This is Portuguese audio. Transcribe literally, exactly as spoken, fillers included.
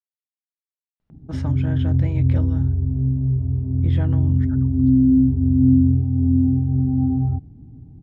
Já, já tem aquela e já não já não